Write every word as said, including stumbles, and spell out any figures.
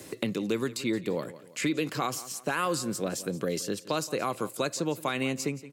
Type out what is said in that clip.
and delivered to your door. Treatment costs thousands less than braces, plus they offer flexible financing